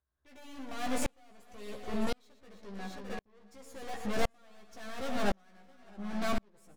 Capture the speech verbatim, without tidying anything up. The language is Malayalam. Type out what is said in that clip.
മാനസികാവസ്ഥയെ ഉന്മേഷപ്പെടുത്തുന്ന ഊർജ്ജസ്വല നിറമായ ചാരനിറമാണ് മൂന്നാം ദിവസം.